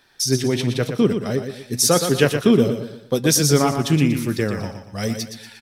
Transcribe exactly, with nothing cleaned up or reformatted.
situation with Jeff Okudah, right? It sucks for Jeff Okudah, but this is an opportunity for Darren Hall, right?